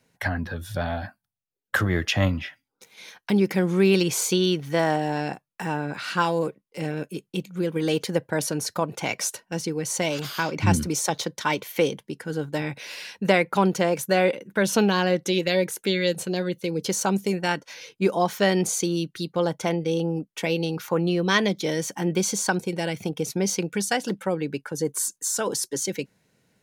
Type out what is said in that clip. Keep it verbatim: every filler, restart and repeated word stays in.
kind of uh, career change. And you can really see the uh, how uh, it, it will relate to the person's context, as you were saying, how it has mm. to be such a tight fit because of their their context, their personality, their experience and everything, which is something that you often see people attending training for new managers. And this is something that I think is missing precisely probably because it's so specific.